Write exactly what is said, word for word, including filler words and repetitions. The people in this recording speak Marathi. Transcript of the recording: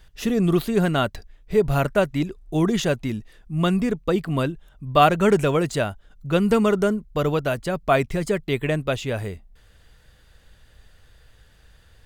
श्री नृसिंहनाथ हे भारतातील ओडिशातील मंदिर पैकमल, बारगढ जवळच्या गंधमर्दन पर्वताच्या पायथ्याच्या टेकड्यांपाशी आहे.